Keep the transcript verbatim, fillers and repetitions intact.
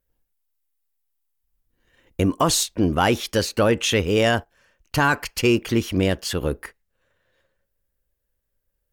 Im Osten weicht das deutsche Heer tagtäglich mehr zurück.